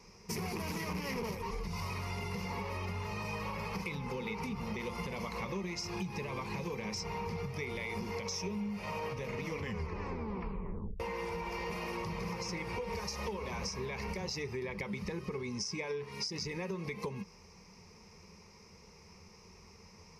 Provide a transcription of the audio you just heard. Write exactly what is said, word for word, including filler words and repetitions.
El boletín de los trabajadores y trabajadoras de la educación de Río Negro. Hace pocas horas las calles de la capital provincial se llenaron de comp-